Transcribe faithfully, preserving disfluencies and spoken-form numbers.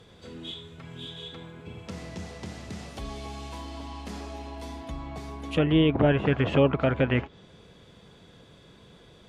चलिए एक बार इसे रिसोर्ट करके देख।